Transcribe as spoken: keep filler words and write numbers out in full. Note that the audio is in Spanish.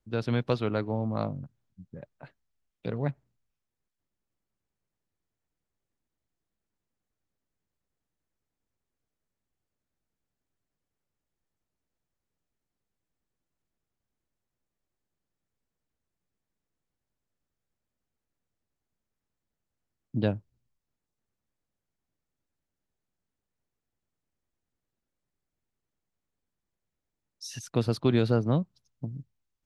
Ya se me pasó la goma. Ya. Pero bueno, ya. Esas cosas curiosas, ¿no?